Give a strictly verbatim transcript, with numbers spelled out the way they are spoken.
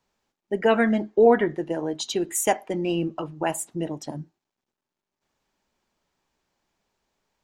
The government ordered the village to accept the name of West Middleton.